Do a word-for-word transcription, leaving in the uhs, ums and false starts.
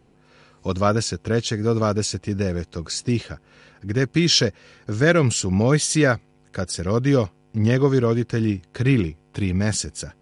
Od dvadeset trećeg do dvadeset devetog stiha, gdje piše: verom su Mojsija, kad se rodio, njegovi roditelji krili tri meseca,